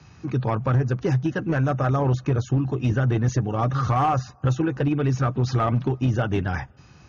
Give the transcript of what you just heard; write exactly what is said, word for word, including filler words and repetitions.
के तौर पर है, जबकि हकीकत में अल्लाह ताला और उसके रसूल को ईजा देने से मुराद खास रसूल करीम अलैहिस्सलातु वस्सलाम को ईजा देना है।